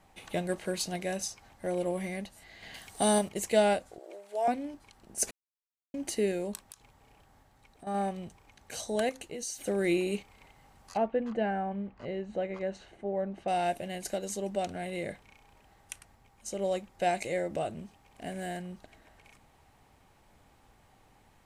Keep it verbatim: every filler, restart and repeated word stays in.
younger person, I guess, her little hand. Um, it's got one, it's got one, two, um, click is three, up and down is, like, I guess, four and five, and then it's got this little button right here. This little, like, back arrow button, and then